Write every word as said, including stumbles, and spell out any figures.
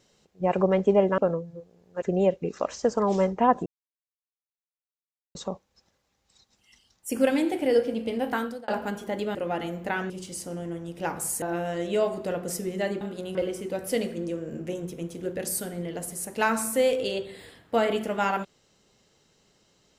gli argomenti del NATO non, non finirli, forse sono aumentati, non so. Sicuramente credo che dipenda tanto dalla quantità di bambini da trovare entrambi che ci sono in ogni classe. Uh, io ho avuto la possibilità di bambini in quelle situazioni, quindi un venti ventidue persone nella stessa classe, e poi ritrovarmi